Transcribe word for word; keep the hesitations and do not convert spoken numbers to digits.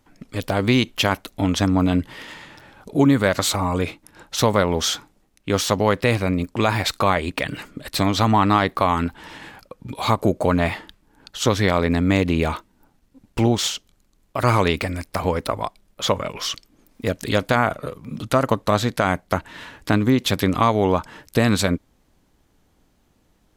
Ja tämä WeChat on semmoinen universaali sovellus, jossa voi tehdä niin kuin lähes kaiken. Et se on samaan aikaan hakukone, sosiaalinen media plus rahaliikennettä hoitava sovellus. Ja, ja tämä tarkoittaa sitä, että tämän WeChatin avulla Tencent